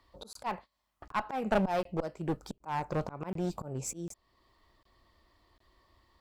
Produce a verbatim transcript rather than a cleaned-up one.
memutuskan apa yang terbaik buat hidup kita, terutama di kondisi